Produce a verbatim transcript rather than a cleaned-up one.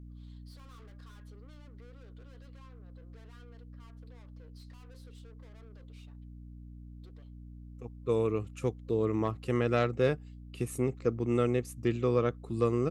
Son anda katilini ya görüyordur ya da görmüyordur. Görenlerin katili ortaya çıkar ve suçluluk oranı da düşer gibi. Çok doğru, çok doğru. Mahkemelerde kesinlikle bunların hepsi delil olarak kullanılır.